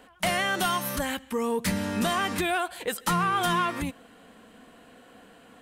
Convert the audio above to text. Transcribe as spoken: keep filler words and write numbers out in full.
And all flat broke, my girl is all I re